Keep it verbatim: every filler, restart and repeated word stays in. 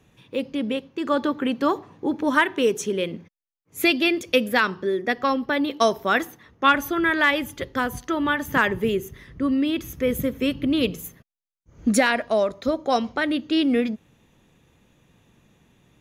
একটি ব্যক্তিগতকৃত উপহার পেয়েছিলেন। Second example, the company offers personalised customer service to meet specific needs, যার অর্থ কোম্পানিটি